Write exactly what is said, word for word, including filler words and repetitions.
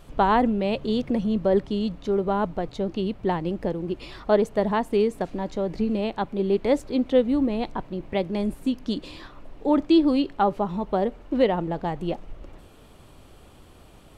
बार मैं एक नहीं बल्कि जुड़वा बच्चों की प्लानिंग करूंगी। और इस तरह से सपना चौधरी ने अपने लेटेस्ट इंटरव्यू में अपनी प्रेगनेंसी की उड़ती हुई अफवाहों पर विराम लगा दिया।